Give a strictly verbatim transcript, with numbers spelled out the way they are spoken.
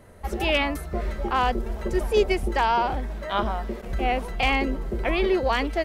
Experience uh, to see this stuff. Uh-huh. Yes, and I really wanted